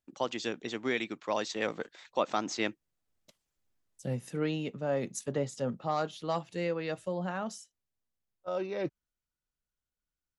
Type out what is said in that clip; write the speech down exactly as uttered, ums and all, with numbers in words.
Podge is a, is a really good price here. I quite fancy him. So three votes for Distant. Podge, Lofty, were you a full house? Oh, uh, yeah.